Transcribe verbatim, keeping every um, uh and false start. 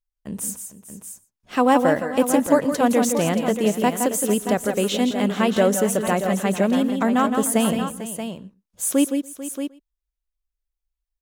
However, it's important to understand that the effects of sleep deprivation and high doses of diphenhydramine are not the same. Sleep